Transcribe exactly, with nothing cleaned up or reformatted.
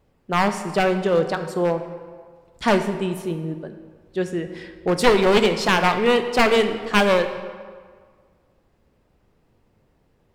然后史教练就有讲说，他也是第一次赢日本，就是我就有一点吓到，因为教练他的